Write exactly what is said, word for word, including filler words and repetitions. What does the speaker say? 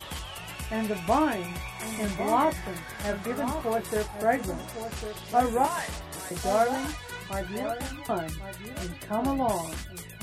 and the vine and blossom have given forth their fragrance. Arise, my darling, my beautiful one, and come along.